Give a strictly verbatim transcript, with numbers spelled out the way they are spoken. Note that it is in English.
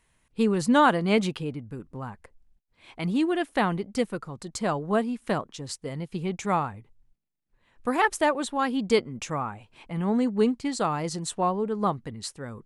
He was not an educated bootblack, and he would have found it difficult to tell what he felt just then if he had tried. Perhaps that was why he didn't try, and only winked his eyes and swallowed a lump in his throat.